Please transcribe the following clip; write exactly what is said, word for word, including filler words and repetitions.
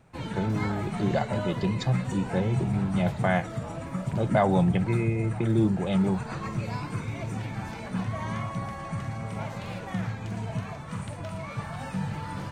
cái ưu đãi về chính sách y tế cũng như nhà khoa, nó bao gồm trong cái cái lương của em luôn.